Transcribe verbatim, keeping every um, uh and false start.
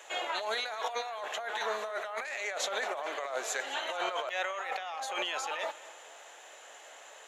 মহিলাসকলৰ অৰ্থনৈতিক উন্নয়নৰ কাৰণে এই আঁচনি গ্ৰহণ কৰা হৈছে। ধন্যবাদ। ইয়াৰ এটা আঁচনি আছিলে